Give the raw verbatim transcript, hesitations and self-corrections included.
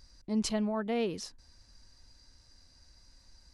in ten more days.